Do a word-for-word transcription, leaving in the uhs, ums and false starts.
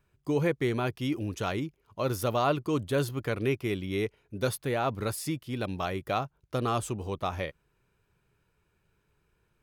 کوہ پیما کی اونچائی اور زوال کو جذب کرنے کے لیے دستیاب رسی کی لمبائی کا تناسب ہوتا ہے۔